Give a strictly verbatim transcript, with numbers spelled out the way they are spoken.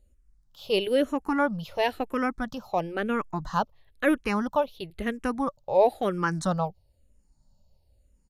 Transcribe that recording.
খেলুৱৈসকলৰ বিষয়াসকলৰ প্ৰতি সন্মানৰ অভাৱ আৰু তেওঁলোকৰ সিদ্ধান্তবোৰ অসন্মানজনক।